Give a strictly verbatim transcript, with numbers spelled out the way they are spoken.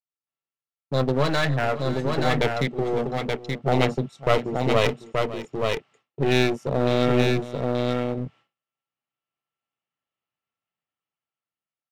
Now the one I have, now the one, the one that people, the one that people, all my subscribers all my like, subscribers like, is um, is um.